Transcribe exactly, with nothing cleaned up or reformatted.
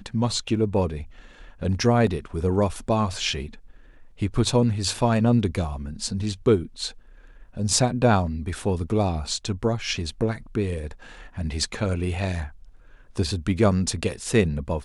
muscular body and dried it with a rough bath sheet. He put on his fine undergarments and his boots, and sat down before the glass to brush his black beard and his curly hair, that had begun to get thin above